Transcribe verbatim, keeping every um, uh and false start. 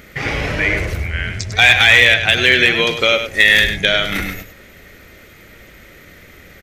I I, uh, I literally woke up and um.